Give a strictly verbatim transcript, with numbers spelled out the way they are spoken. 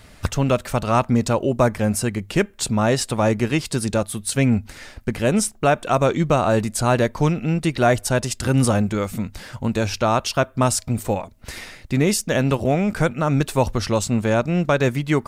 achthundert Quadratmeter Obergrenze gekippt, meist weil Gerichte sie dazu zwingen. Begrenzt bleibt aber überall die Zahl der Kunden, die gleichzeitig drin sein dürfen. Und der Staat schreibt Masken vor. Die nächsten Änderungen könnten am Mittwoch beschlossen werden. Bei der Video